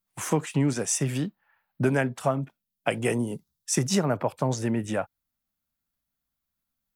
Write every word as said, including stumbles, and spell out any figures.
où Fox News a sévi, Donald Trump a gagné. C'est dire l'importance des médias.